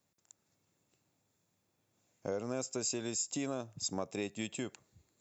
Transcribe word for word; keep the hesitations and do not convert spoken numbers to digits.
эрнесто селестино смотреть ютуб